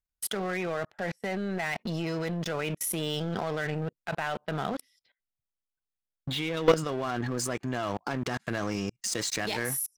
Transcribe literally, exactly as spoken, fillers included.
story or a person that you enjoyed seeing or learning about the most? Gia was the one who was like, no, I'm definitely cisgender. Yes.